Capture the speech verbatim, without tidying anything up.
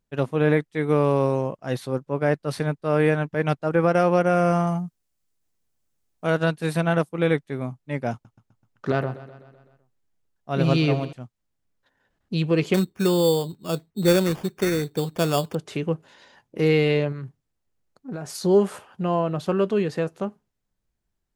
pero full eléctrico hay súper pocas estaciones todavía en el país, no está preparado para, para transicionar a full eléctrico, Nica, Claro. o le falta Y, mucho. y por ejemplo, a- ya que me dijiste que te gustan los autos chicos, em, las S U V no, no son lo tuyo, ¿cierto?